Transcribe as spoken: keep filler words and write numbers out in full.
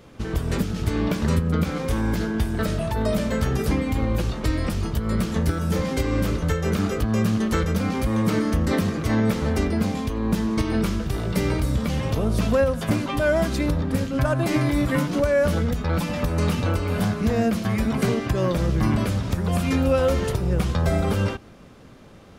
Wealthy merchant in London did dwell. He had a beautiful daughter, truth you will tell.